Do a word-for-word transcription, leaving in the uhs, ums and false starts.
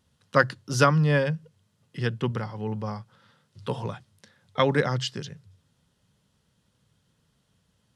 tak za mě je dobrá volba tohle. Audi A čtyři.